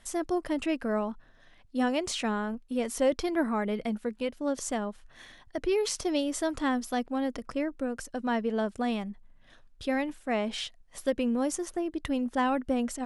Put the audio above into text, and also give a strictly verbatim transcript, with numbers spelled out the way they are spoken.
Simple country girl, young and strong, yet so tender-hearted and forgetful of self, appears to me sometimes like one of the clear brooks of my beloved land, pure and fresh, slipping noiselessly between flowered banks of